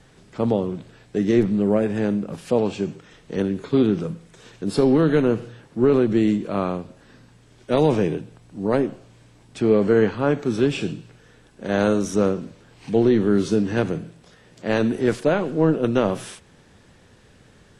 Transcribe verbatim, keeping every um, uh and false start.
Come on. They gave them the right hand of fellowship and included them. And so we're going to really be uh, elevated right to a very high position as uh, believers in heaven. And if that weren't enough,